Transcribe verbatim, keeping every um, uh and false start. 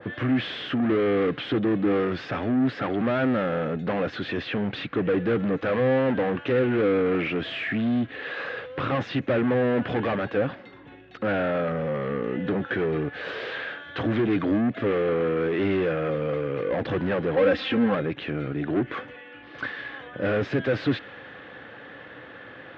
plus sous le pseudo de Saru, Saruman, euh, dans l'association Psycho by Dub notamment, dans lequel euh, je suis principalement programmateur. Euh, donc euh, trouver les groupes euh, et euh, entretenir des relations avec euh, les groupes. Euh, cette association